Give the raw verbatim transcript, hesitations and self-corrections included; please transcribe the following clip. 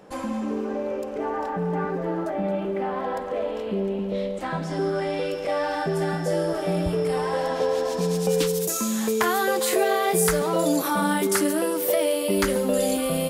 I try so hard to fade away.